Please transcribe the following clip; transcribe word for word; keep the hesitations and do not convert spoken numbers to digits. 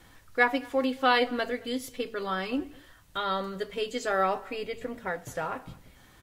Graphic forty-five Mother Goose paper line. Um, the pages are all created from cardstock.